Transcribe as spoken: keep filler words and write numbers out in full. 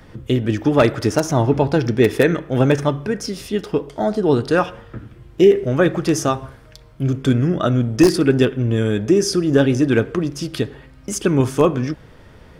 Et bah, du coup on va écouter ça, c'est un reportage de B F M. On va mettre un petit filtre anti-droit d'auteur et on va écouter ça. Nous tenons à nous désolidariser de la politique islamophobe.